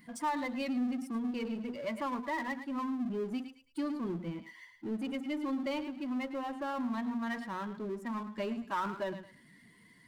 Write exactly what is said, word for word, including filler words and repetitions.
अच्छा लगे म्यूजिक सुन के। म्यूजिक ऐसा होता है ना कि हम म्यूजिक क्यों सुनते हैं, म्यूजिक इसलिए सुनते हैं क्योंकि हमें थोड़ा सा मन हमारा शांत हो, जैसे हम कई काम कर